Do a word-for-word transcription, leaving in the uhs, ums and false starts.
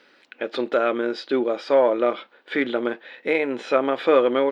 Ett sånt där med stora salar fyllda med ensamma föremål